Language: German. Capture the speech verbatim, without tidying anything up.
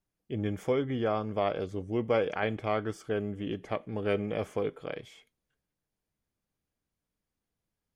In den Folgejahren war er sowohl bei Eintagesrennen wie Etappenrennen erfolgreich.